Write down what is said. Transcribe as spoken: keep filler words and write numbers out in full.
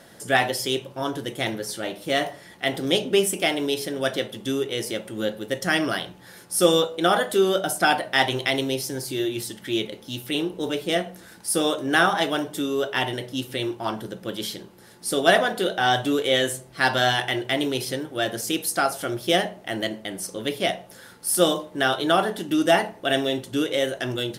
drag a shape onto the canvas right here. And to make basic animation, what you have to do is you have to work with the timeline. So in order to start adding animations, you, you should create a keyframe over here. So now I want to add in a keyframe onto the position. So what I want to uh, do is have a, an animation where the shape starts from here and then ends over here. So now in order to do that, what I'm going to do is I'm going to